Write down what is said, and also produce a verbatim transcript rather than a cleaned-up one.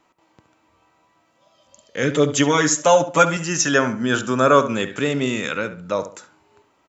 Этот девайс стал победителем в международной премии Red Dot.